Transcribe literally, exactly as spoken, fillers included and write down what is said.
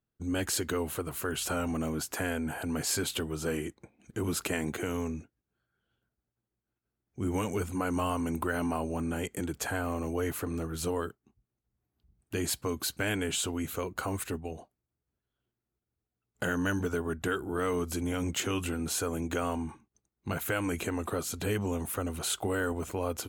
in Mexico for the first time when I was ten and my sister was eight. It was Cancun. We went with my mom and grandma one night into town away from the resort. They spoke Spanish, so we felt comfortable. I remember there were dirt roads and young children selling gum. My family came across the table in front of a square with lots